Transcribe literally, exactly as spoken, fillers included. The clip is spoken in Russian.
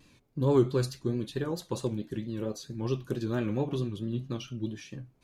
Новый пластиковый материал, способный к регенерации, может кардинальным образом изменить наше будущее.